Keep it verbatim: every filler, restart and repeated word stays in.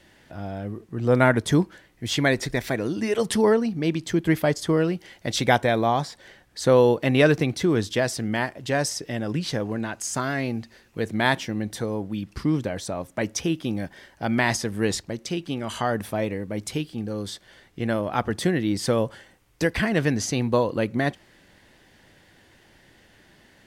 uh, Leonardo too. She might have took that fight a little too early, maybe two or three fights too early, and she got that loss. So, and the other thing too is Jess and Matt, Jess and Alicia were not signed with Matchroom until we proved ourselves by taking a, a massive risk, by taking a hard fighter, by taking those, you know, opportunities. So they're kind of in the same boat. Like Match.